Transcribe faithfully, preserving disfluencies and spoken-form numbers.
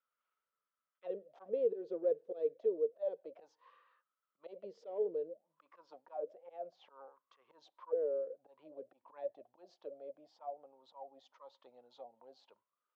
And for me, there's a red flag too with that, because maybe Solomon, because of God's answer to his prayer that he would be granted wisdom, maybe Solomon was always trusting in his own wisdom.